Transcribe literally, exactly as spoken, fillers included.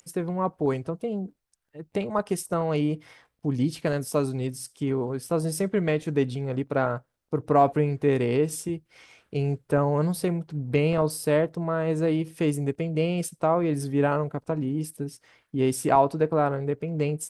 teve um apoio. Então tem, tem uma questão aí política, né, dos Estados Unidos, que os Estados Unidos sempre mete o dedinho ali para o próprio interesse. Então eu não sei muito bem ao certo, mas aí fez independência e tal, e eles viraram capitalistas, e aí se autodeclararam independentes.